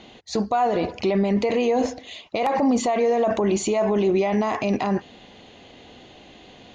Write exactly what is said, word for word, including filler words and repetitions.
Su padre, Clemente Ríos, era comisario de la policía boliviana en Antofagasta.